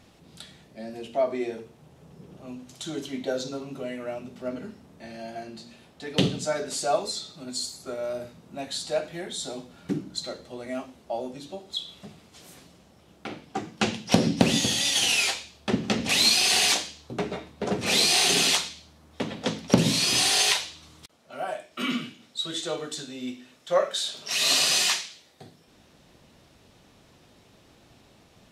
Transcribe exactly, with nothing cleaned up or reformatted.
And there's probably a, um, two or three dozen of them going around the perimeter. And take a look inside the cells. That's the next step here. So start pulling out all of these bolts. Alright, switched over to the Torx.